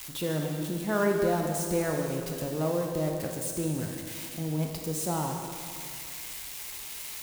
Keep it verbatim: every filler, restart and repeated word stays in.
German, he hurried down the stairway to the lower deck of the steamer and went to the side.